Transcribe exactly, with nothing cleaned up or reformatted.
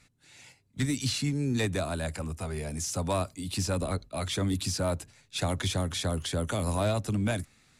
Bir de işimle de alakalı tabii yani. Sabah iki saat, akşam iki saat şarkı şarkı şarkı şarkı. Hayatının mer